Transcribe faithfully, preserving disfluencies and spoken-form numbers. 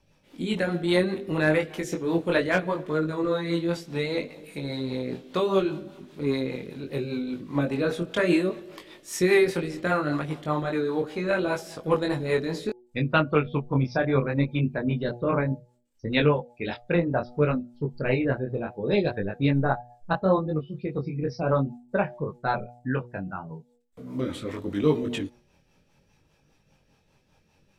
Y también, una vez que se produjo el hallazgo en poder de uno de ellos de eh, todo el, eh, el material sustraído, se solicitaron al magistrado Mario de Bojeda las órdenes de detención. En tanto, el subcomisario René Quintanilla Torrent señaló que las prendas fueron sustraídas desde las bodegas de la tienda hasta donde los sujetos ingresaron tras cortar los candados. Bueno, se recopiló mucho.